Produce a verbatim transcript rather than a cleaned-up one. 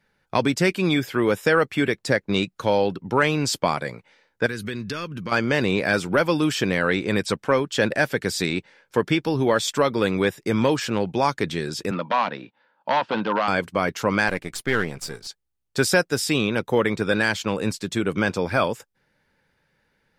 I'll be taking you through a therapeutic technique called brain spotting that has been dubbed by many as revolutionary in its approach and efficacy for people who are struggling with emotional blockages in the body, often derived by traumatic experiences. To set the scene, according to the National Institute of Mental Health,